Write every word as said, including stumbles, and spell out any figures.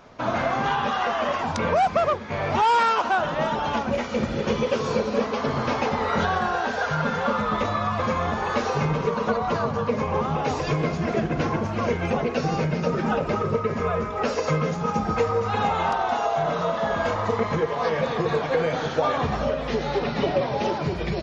Quiet.